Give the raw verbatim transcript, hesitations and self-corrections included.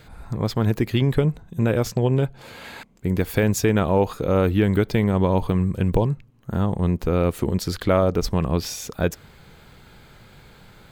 was man hätte kriegen können in der ersten Runde. Wegen der Fanszene auch äh, hier in Göttingen, aber auch in, in Bonn. Ja, und äh, für uns ist klar, dass man aus als